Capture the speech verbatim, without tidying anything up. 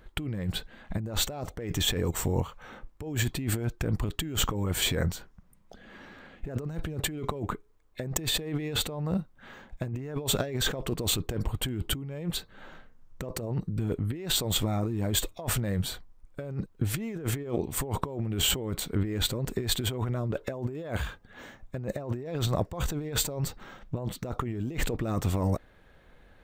toeneemt. En daar staat P T C ook voor. Positieve temperatuurscoëfficiënt. Ja, dan heb je natuurlijk ook N T C weerstanden. En die hebben als eigenschap dat als de temperatuur toeneemt, dat dan de weerstandswaarde juist afneemt. Een vierde veel voorkomende soort weerstand is de zogenaamde L D R. En de L D R is een aparte weerstand, want daar kun je licht op laten vallen.